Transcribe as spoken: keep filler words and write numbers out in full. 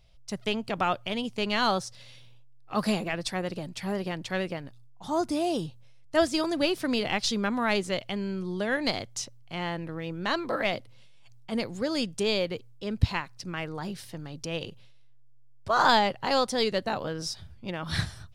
to think about anything else. Okay, I got to try that again, try that again, try that again all day. That was the only way for me to actually memorize it and learn it and remember it. And it really did impact my life and my day. But I will tell you that that was, you know,